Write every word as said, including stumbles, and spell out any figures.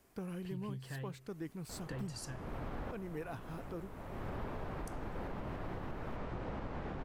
तर अहिले म स्पष्ट देख्न सक्दिनँ अनि मेरा हातहरू